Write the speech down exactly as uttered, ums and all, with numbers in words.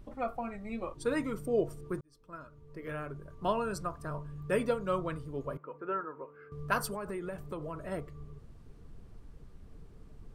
What about Finding Nemo? So they go forth with this plan to get out of there. Marlin is knocked out. They don't know when he will wake up, so they're in a rush. That's why they left the one egg.